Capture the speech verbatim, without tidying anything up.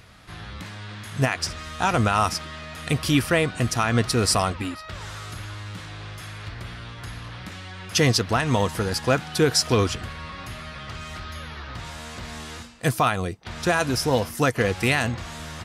Next, add a mask, and keyframe and time it to the song beat. Change the blend mode for this clip to exclusion. And finally, to add this little flicker at the end,